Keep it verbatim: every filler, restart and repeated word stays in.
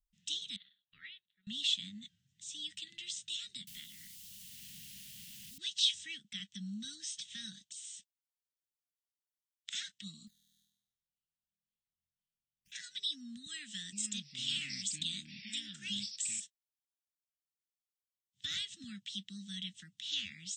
data or information so you can understand it better. Which fruit got the most votes? Apple. How many more votes did pears get than grapes? Five more people voted for pears